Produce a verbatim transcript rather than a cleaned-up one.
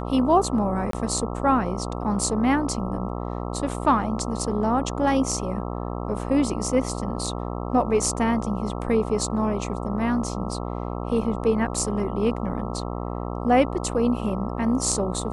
He was, moreover, surprised, on surmounting them, to find that a large glacier, of whose existence, notwithstanding his previous knowledge of the mountains, he had been absolutely ignorant, lay between him and the source of